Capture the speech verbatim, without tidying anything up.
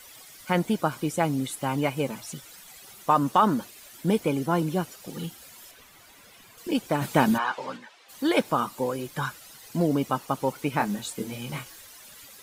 Hän tipahti sängystään ja heräsi. Pam pam, meteli vain jatkui. Mitä tämä on? Lepakoita, muumipappa pohti hämmästyneenä.